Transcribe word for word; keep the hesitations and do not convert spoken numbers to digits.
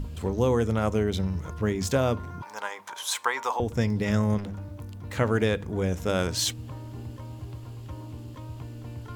were lower than others and raised up. And then I sprayed the whole thing down, covered it with a